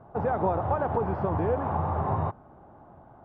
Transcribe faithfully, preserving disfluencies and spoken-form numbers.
Fazer agora, olha a posição dele.